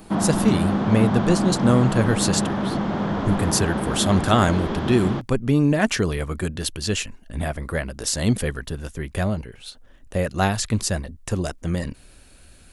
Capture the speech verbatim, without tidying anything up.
Safie made the business known to her sisters, who considered for some time what to do, but being naturally of a good disposition, and having granted the same favor to the three calenders, they at last consented to let them in.